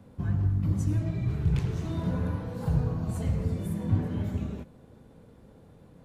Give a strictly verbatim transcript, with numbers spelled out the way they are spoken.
One, two, four, six.